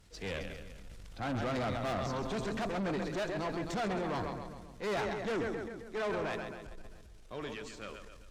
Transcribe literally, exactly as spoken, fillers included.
Here. Time's running out fast. Oh, just a couple of minutes, Jet, and I'll be turning around. Here, you! Get over that! Hold it yourself.